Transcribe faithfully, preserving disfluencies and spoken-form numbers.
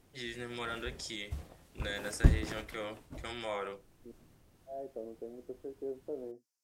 Disney morando aqui, né? Nessa região que eu, que eu moro. Ah, então não tenho muita certeza também.